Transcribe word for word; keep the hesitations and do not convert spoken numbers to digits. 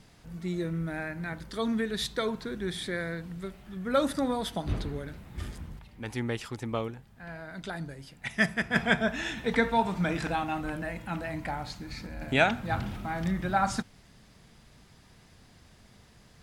die hem uh, naar de troon willen stoten. Dus uh, het belooft nog wel spannend te worden. Bent u een beetje goed in bowlen? Uh, een klein beetje. Ik heb altijd meegedaan aan de, aan de N K's. Dus, uh, ja? Ja, maar nu de laatste